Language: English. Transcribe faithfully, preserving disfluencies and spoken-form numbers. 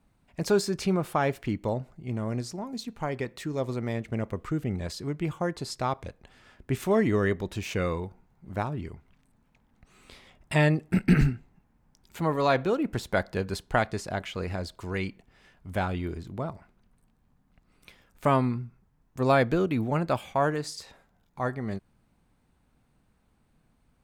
And so it's a team of five people, you know, and as long as you probably get two levels of management up approving this, it would be hard to stop it before you were able to show value. And from a reliability perspective, this practice actually has great value as well. From reliability, one of the hardest arguments